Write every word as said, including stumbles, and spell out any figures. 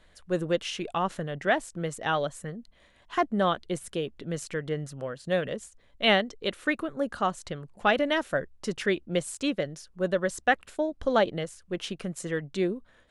with which she often addressed Miss Allison, had not escaped Mister Dinsmore's notice, and it frequently cost him quite an effort to treat Miss Stevens with the respectful politeness which he considered due